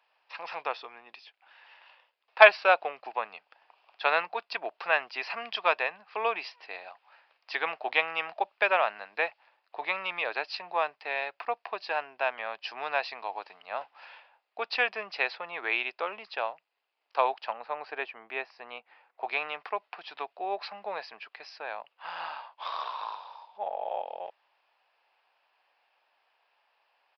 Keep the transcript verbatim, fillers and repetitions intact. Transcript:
상상도 할 수 없는 일이죠. 팔사공구 번님. 저는 꽃집 오픈한 지 삼 주가 된 플로리스트예요. 지금 고객님 꽃 배달 왔는데 고객님이 여자친구한테 프로포즈 한다며 주문하신 거거든요. 꽃을 든 제 손이 왜 이리 떨리죠? 더욱 정성스레 준비했으니 고객님 프로포즈도 꼭 성공했으면 좋겠어요. 어...